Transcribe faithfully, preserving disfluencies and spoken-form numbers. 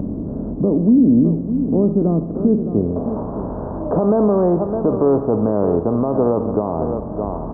But we, Orthodox Christians, commemorate the birth of Mary, the Mother of God.